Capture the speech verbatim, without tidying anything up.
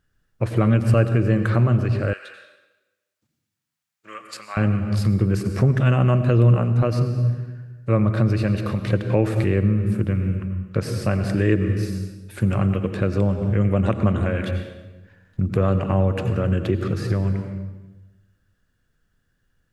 auf lange Zeit gesehen kann man sich halt nur zum einen zum gewissen Punkt einer anderen Person anpassen, aber man kann sich ja nicht komplett aufgeben für den Rest seines Lebens, für eine andere Person. Irgendwann hat man halt einen Burnout oder eine Depression.